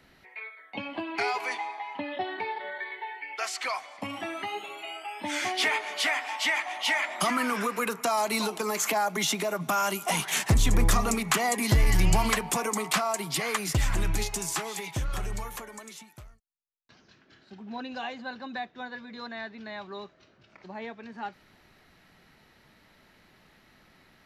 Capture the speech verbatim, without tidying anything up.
Alvin, let's go. Yeah, yeah, yeah, yeah. I'm in the whip with a thotty, looking like Skybri, she got a body, ayy. And she been calling me daddy lately, want me to put her in Cartier's, and the bitch deserve it, put in work for the money she earned. So good morning guys, welcome back to another video, नया दिन नया vlog. तो भाई अपने साथ